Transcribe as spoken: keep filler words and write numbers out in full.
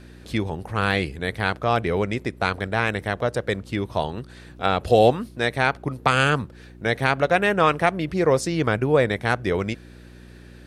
คิวของใครนะครับก็เดี๋ยววันนี้ติดตามกันได้นะครับก็จะเป็นคิวของเอ่อผมนะครับคุณปาล์มนะครับแล้วก็แน่นอนครับมีพี่โรซี่มาด้วยนะครับเดี๋ยววันนี้